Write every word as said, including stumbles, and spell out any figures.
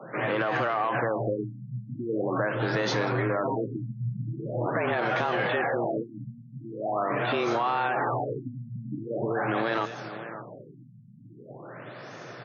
you know, put our offense in the best position. You know, I think having competition uh, team wide, we're going to win on.